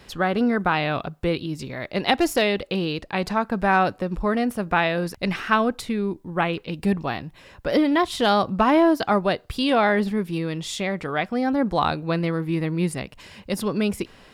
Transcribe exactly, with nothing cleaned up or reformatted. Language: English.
It's writing your bio a bit easier. In episode eight, I talk about the importance of bios and how to write a good one. But in a nutshell, bios are what P Rs review and share directly on their blog when they review their music. It's what makes it